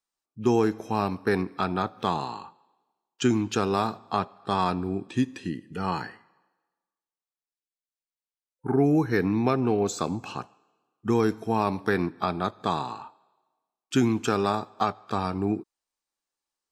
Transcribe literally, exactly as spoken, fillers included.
โดยความเป็นอนัตตาจึงจะละอัตตานุทิฏฐิได้รู้เห็นมโนสัมผัสโดยความเป็นอนัตตาจึงจะละอัตตานุ